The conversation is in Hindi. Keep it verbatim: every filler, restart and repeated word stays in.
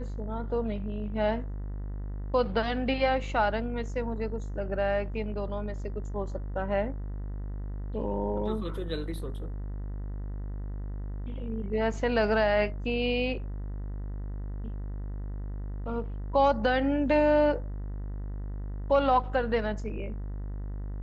सुना तो नहीं है। कोदंड या शारंग में से मुझे कुछ लग रहा है कि इन दोनों में से कुछ हो सकता है। तो सोचो सोचो जल्दी सोचो। मुझे ऐसे लग रहा है कि अ, कोदंड को लॉक कर देना चाहिए।